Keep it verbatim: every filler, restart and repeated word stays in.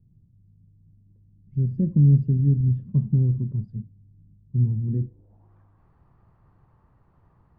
Je sais combien ces yeux disent franchement votre pensée. Vous m'en voulez?